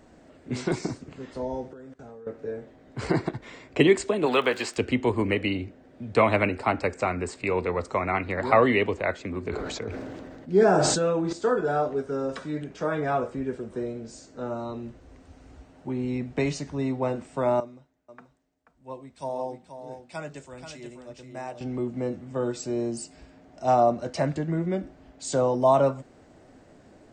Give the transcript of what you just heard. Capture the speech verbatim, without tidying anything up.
It's, it's all brain power up there. Can you explain a little bit just to people who maybe don't have any context on this field or what's going on here? Yeah. How are you able to actually move the cursor? Yeah, so we started out with a few, trying out a few different things. Um, we basically went from um, what we call, we call kind of differentiating, kind of like imagined movement versus um, attempted movement. So a lot of